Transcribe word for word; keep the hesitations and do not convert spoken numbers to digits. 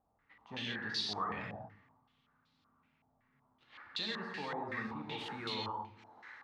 Gender dysphoria. Gender dysphoria is when people feel